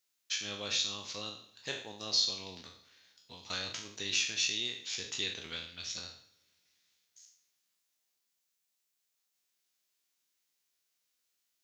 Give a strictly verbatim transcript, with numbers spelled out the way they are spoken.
Çalışmaya başlamam falan hep ondan sonra oldu. O hayatımın değişme şeyi Fethiye'dir benim mesela.